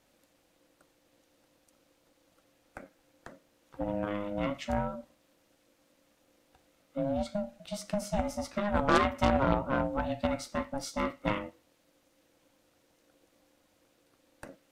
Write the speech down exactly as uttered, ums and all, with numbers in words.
For my intro, and just, just consider this is kind of a live demo of what you can expect with StackPad.